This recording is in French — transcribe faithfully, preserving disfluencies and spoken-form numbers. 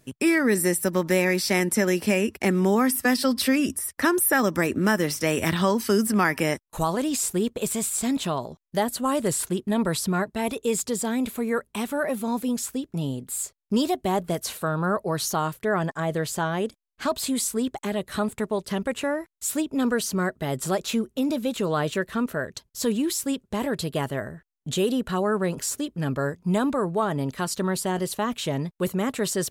irresistible berry chantilly cake, and more special treats. Come celebrate Mother's Day at Whole Foods Market. Quality sleep is essential. That's why the Sleep Number Smart Bed is designed for your ever-evolving sleep needs. Need a bed that's firmer or softer on either side? Helps you sleep at a comfortable temperature? Sleep Number Smart Beds let you individualize your comfort, so you sleep better together. J D Power ranks Sleep Number number one in customer satisfaction with mattresses